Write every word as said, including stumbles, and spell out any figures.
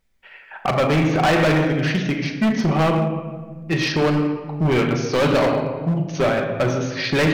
Aber wenigstens einmal diese Geschichte gespielt zu haben, ist schon cool. Und das sollte auch gut sein. Also es ist schlecht,